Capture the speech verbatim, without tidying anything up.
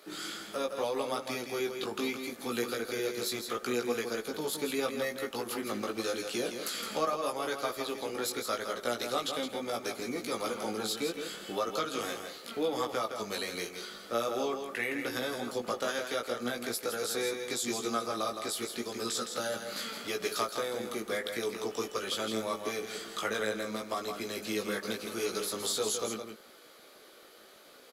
Problem आती है कोई त्रुटि को लेकर के या किसी प्रक्रिया को लेकर के, तो उसके लिए हमने एक टोल फ्री नंबर भी जारी किया है। और अब हमारे काफ़ी जो कांग्रेस के कार्यकर्ता हैं, अधिकांश कैंपों में आप देखेंगे कि हमारे कांग्रेस के वर्कर जो हैं वो वहाँ पे आपको मिलेंगे। वो ट्रेंड हैं, उनको पता है क्या करना है, किस तरह से किस योजना का लाभ किस व्यक्ति को मिल सकता है, ये दिखाते हैं। उनके बैठ के उनको कोई परेशानी वहाँ पे खड़े रहने में, पानी पीने की या बैठने की कोई अगर समस्या, उसका भी